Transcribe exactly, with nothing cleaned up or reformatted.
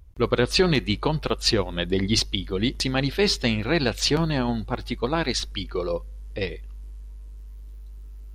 L'operazione di contrazione degli spigoli si manifesta in relazione a un particolare spigolo, E.